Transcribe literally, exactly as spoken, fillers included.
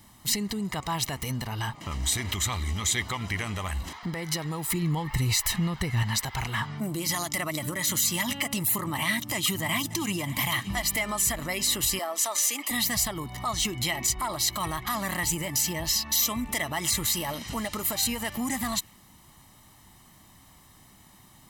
Sento incapaç d'atendre-la. Em sento sol i no sé com tirar endavant. Veig el meu fill molt trist. No té ganes de parlar. Ves a la treballadora social que t'informarà, t'ajudarà i t'orientarà. Estem als serveis socials, als centres de salut, als jutjats, a l'escola, a les residències. Som Treball Social, una professió de cura de les...